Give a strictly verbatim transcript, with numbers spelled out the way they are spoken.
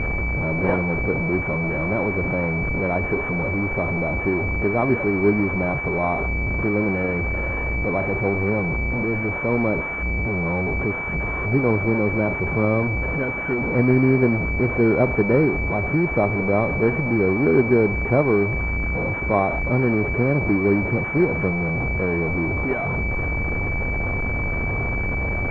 uh, dealing with putting boots on the ground. That was a thing that I took from what he was talking about too. Because obviously we've used maps a lot, preliminary, but like I told him, there's just so much, you know, because who knows when those maps are from. That's true. And then even if they're up to date, like he was talking about, there could be a really good cover uh, spot underneath canopy where you can't see it from the area view. Yeah.